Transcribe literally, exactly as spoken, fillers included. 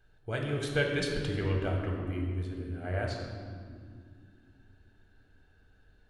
Why do you expect this particular doctor will be visited? I asked him.